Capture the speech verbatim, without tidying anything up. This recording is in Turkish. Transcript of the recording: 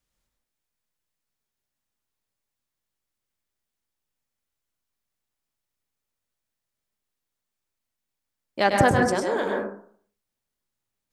Ya tabii canım.